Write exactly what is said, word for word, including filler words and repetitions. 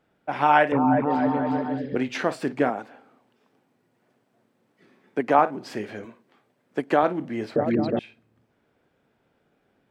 hide, and, but he trusted God. That God would save him. That God would be his refuge.